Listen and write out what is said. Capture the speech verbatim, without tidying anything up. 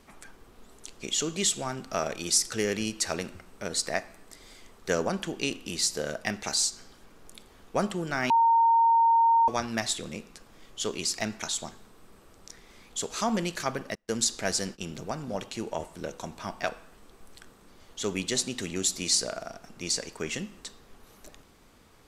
Okay, so this one uh, is clearly telling us that the one twenty-eight is the M plus. one twenty-nine one mass unit, so it's M plus one. So how many carbon atoms present in the one molecule of the compound L? So we just need to use this, uh, this uh, equation.